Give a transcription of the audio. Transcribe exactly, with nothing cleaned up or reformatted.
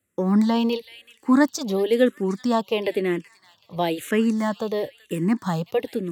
ഓൺലൈനിൽ കുറച്ച് ജോലികൾ പൂർത്തിയാക്കേണ്ടതിനാൽ വൈഫൈ ഇല്ലാത്തത് എന്നെ ഭയപ്പെടുത്തുന്നു.